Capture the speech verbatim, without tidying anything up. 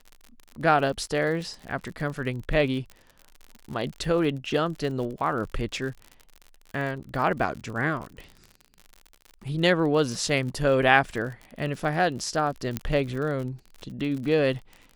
got upstairs, after comforting Peggy, my toad had jumped in the water pitcher and got about drowned. He never was the same toad after, and if I hadn't stopped in Peg's room to do good,